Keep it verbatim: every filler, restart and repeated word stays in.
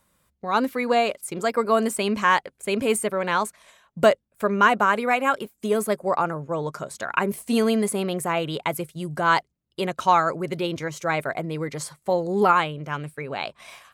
We're on the freeway. It seems like we're going the same pat, same pace as everyone else. But for my body right now, it feels like we're on a roller coaster. I'm feeling the same anxiety as if you got in a car with a dangerous driver and they were just flying down the freeway.